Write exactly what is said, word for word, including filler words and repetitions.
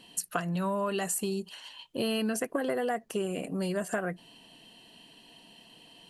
español, así. Eh, no sé cuál era la que me ibas a